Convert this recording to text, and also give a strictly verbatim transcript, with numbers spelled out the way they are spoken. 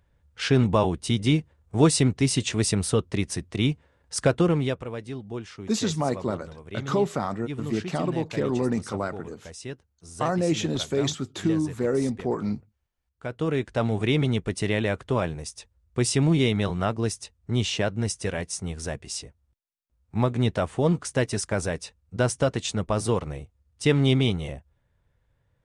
Шинбао Ти Ди восемь тысяч восемьсот тридцать три, с которым я проводил большую часть свободного времени, и внушительное количество совковых кассет с записями программ для зет-эксперта, которые к тому времени потеряли актуальность, посему я имел наглость нещадно стирать с них записи. Магнитофон, кстати сказать, достаточно позорный, тем не менее,